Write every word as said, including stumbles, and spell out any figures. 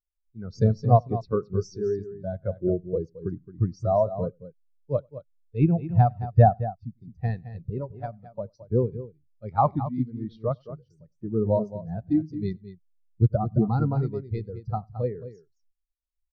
you know, Samsonov gets hurt in this series. The backup Wold plays pretty pretty solid, but look, look, they don't have the depth to contend, and they don't have the flexibility. Like, how could you even restructure this? Like, get rid of Austin Matthews? I mean, with the, the amount of money they paid their top players,